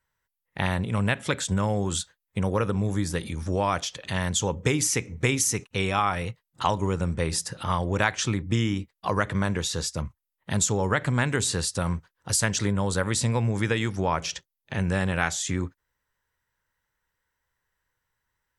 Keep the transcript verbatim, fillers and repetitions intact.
And, you know, Netflix knows, you know, what are the movies that you've watched. And so a basic, basic A I, algorithm-based, uh, would actually be a recommender system. And so a recommender system essentially knows every single movie that you've watched, and then it asks you,